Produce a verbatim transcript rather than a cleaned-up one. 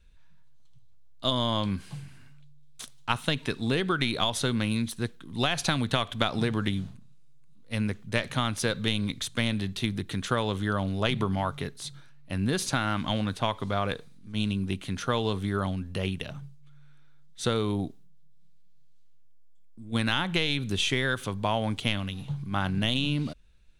Um, I think that liberty also means the last time we talked about liberty and the, that concept being expanded to the control of your own labor markets. And this time I want to talk about it meaning the control of your own data. So when I gave the sheriff of Baldwin County my name,